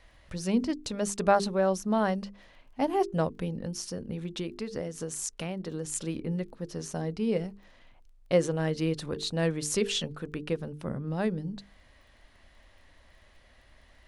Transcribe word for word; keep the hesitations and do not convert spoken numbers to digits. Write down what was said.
presented to Mister Butterwell's mind and had not been instantly rejected as a scandalously iniquitous idea, as an idea to which no reception could be given for a moment.